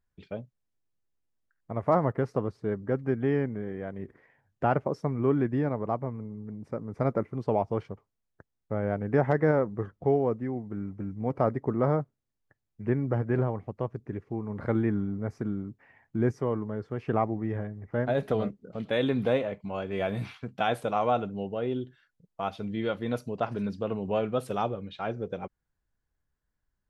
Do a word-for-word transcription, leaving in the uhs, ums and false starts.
فاهم؟ انا فاهمك يا اسطى، بس بجد ليه ن- يعني انت عارف اصلا لول دي انا بلعبها من من س- من سنه ألفين وسبعتاشر. فيعني ليه حاجه بالقوه دي وبالمتعه دي كلها؟ ليه نبهدلها ونحطها في التليفون ونخلي الناس ال- اللي يسوى واللي ما يسواش يلعبوا بيها؟ يعني فاهم؟ انت وانت وانت ايه اللي مضايقك؟ ما هو دي يعني انت عايز تلعبها على الموبايل عشان بيبقى في ناس متاح بالنسبه له الموبايل بس، العبها. مش عايز بتلعب.